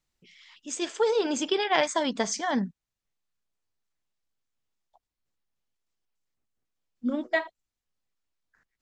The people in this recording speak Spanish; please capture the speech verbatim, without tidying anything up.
Y se fue, y ni siquiera era de esa habitación. Nunca